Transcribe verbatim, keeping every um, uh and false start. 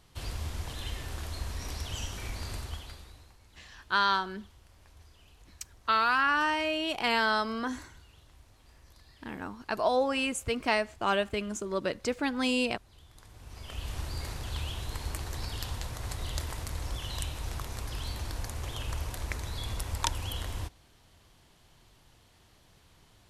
Um, I am, I don't know, I've always think I've thought of things a little bit differently.